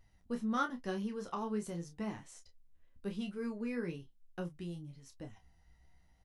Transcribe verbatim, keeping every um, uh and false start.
With Monica, he was always at his best, but he grew weary of being at his best.